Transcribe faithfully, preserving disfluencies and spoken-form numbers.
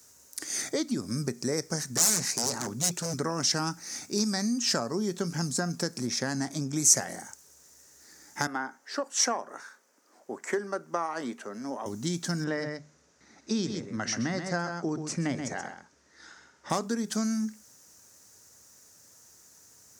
اديوم بتلابخ داخي عوديتم دراشا إيمن شارويتم همزمتت لشانة إنجليسية هما شخص شارخ وكلمة باعيتن وعوديتن ل إيل مشميتا وتنيتا حضرتن